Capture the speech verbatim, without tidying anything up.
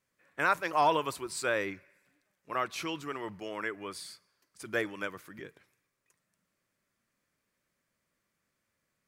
And I think all of us would say, when our children were born, it was, it's a day we'll never forget.